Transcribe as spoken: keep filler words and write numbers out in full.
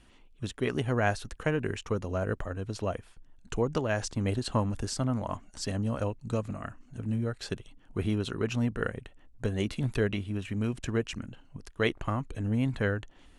He was greatly harassed with creditors toward the latter part of his life. Toward the last, he made his home with his son-in-law, Samuel L. Gouverneur of New York City, where he was originally buried. But in eighteen thirty he was removed to Richmond with great pomp and reinterred